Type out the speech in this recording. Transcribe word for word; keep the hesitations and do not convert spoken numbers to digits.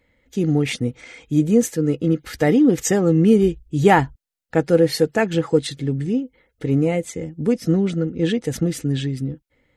Какой мощный, единственный и неповторимый в целом мире «я», который все так же хочет любви, принятия, быть нужным и жить осмысленной жизнью.